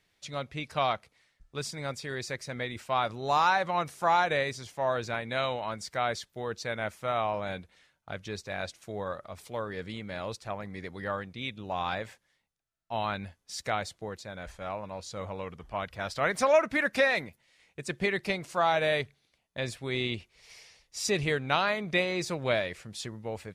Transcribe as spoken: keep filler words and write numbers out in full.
Watching on Peacock, listening on Sirius X M eighty-five, live on Fridays, as far as I know, on Sky Sports N F L. And I've just asked for a flurry of emails telling me that we are indeed live on Sky Sports N F L. And also hello to the podcast audience. Hello to Peter King. It's a Peter King Friday as we sit here nine days away from Super Bowl